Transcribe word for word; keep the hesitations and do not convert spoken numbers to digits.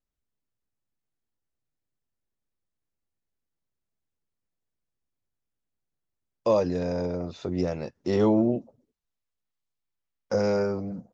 Olha, Fabiana, eu